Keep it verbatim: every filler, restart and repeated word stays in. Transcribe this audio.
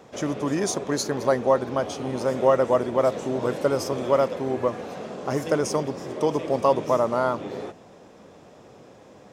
Tiro turista, por isso temos lá a engorda de Matinhos, a engorda agora de Guaratuba, a revitalização de Guaratuba, a revitalização de todo o Pontal do Paraná,